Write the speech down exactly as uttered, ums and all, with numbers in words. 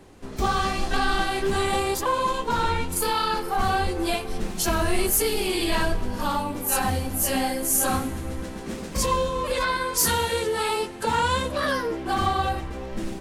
大地初為沙群英，取之一項濟這心。中央最力舉不來，